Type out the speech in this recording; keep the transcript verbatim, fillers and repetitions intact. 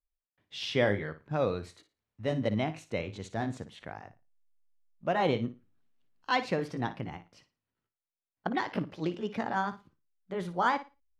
share your post, then the next day just unsubscribe. But I didn't. I chose to not connect. I'm not completely cut off. There's Wi-